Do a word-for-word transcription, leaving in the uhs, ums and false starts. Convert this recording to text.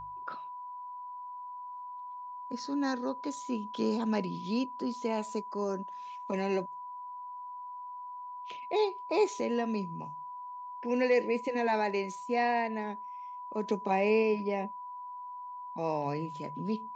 Es un arroz que sí, que es amarillito y se hace con, bueno, lo, eh, ese es lo mismo. Que uno le dicen a la valenciana, otro paella. Oh, hija, ¿viste?